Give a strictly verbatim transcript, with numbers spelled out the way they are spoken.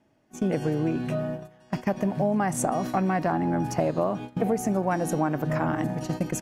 every week. I cut them all myself on my dining room table. Every single one is a one of a kind, which I think is